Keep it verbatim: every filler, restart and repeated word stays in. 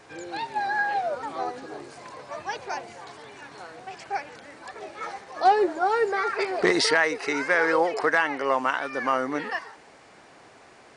Oh no, Matthew! Bit shaky, very awkward angle I'm at at the moment.